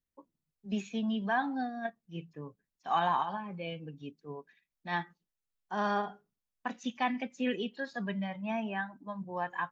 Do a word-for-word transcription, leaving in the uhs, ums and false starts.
Di sini banget gitu, seolah-olah ada yang begitu. Nah, eee, percikan kecil itu sebenarnya yang membuat ak